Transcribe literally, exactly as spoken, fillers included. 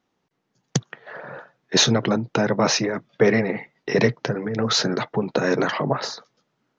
Es una planta herbácea perenne, erecta al menos en las puntas de las ramas.